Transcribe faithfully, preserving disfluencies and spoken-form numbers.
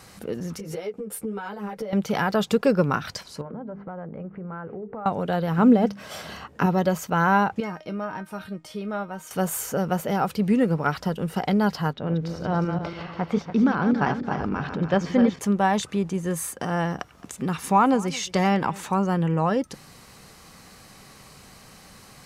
die seltensten Male hat er im Theater Stücke gemacht. So, ne? Das war dann irgendwie mal Oper oder der Hamlet. Aber das war ja immer einfach ein Thema, was, was, was er auf die Bühne gebracht hat und verändert hat und ähm, hat sich immer angreifbar gemacht. Und das finde ich zum Beispiel dieses äh, nach vorne sich stellen, auch vor seine Leute.